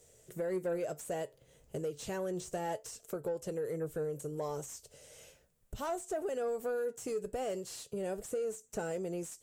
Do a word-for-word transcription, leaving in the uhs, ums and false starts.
very, very upset, and they challenged that for goaltender interference and lost. Pasta went over to the bench, you know, because he has time, and he's